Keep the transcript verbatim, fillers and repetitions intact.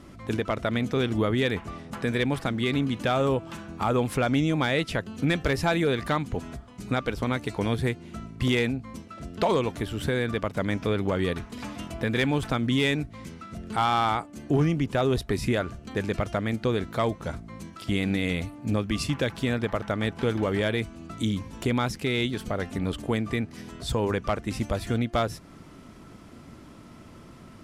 del departamento del Guaviare. Tendremos también invitado a don Flaminio Maecha, un empresario del campo, una persona que conoce bien todo lo que sucede en el departamento del Guaviare. Tendremos también a un invitado especial del departamento del Cauca, quien eh, nos visita aquí en el departamento del Guaviare, y qué más que ellos para que nos cuenten sobre participación y paz